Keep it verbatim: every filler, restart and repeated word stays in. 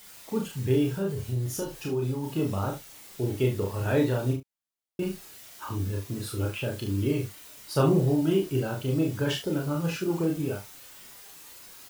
कुछ बेहद हिंसक चोरियों के बाद उनके दोहराए जाने के हमने अपनी सुरक्षा के लिए समूहों में इलाके में गश्त लगाना शुरू कर दिया।